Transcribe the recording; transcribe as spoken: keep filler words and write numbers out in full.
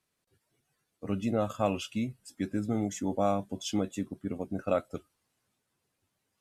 Rodzina Halszki z pietyzmem usiłowała podtrzymać jego pierwotny charakter.